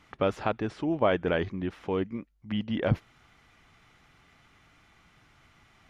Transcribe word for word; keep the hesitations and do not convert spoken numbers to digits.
Was hatte so weitreichende Folgen wie die Erfindung